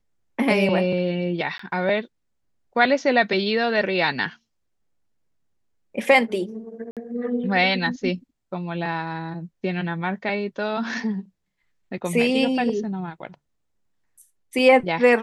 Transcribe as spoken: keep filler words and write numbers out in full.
Igual. Eh, ya, a ver, ¿cuál es el apellido de Rihanna? Fenty. Buena, sí, como la tiene una marca y todo, de cosméticos parece, Sí, no me acuerdo. sí, es Ya, de